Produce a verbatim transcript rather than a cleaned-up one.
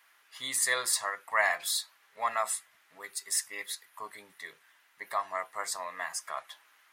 He sells her crabs, one of which escapes cooking to become her personal mascot.